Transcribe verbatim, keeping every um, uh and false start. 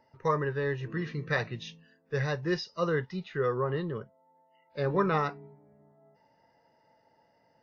Department of Energy briefing package that had this other Deitra run into it. And we're not